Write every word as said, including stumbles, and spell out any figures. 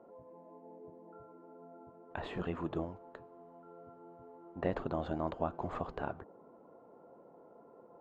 Assurez-vous donc d'être dans un endroit confortable.